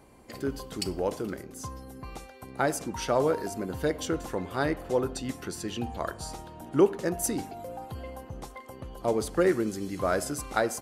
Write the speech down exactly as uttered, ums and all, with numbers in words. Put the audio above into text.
to the water mains. iScoop shower is manufactured from high-quality precision parts. Look and see. Our spray rinsing devices iScoop